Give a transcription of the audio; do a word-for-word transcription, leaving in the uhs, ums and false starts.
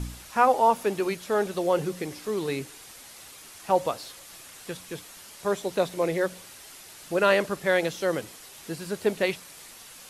How often do we turn to the one who can truly help us? Just, just personal testimony here. When I am preparing a sermon, this is a temptation.